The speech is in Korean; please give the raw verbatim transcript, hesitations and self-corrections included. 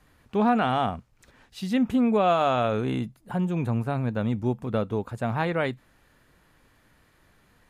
또 하나 시진핑과의 한중 정상회담이 무엇보다도 가장 하이라이트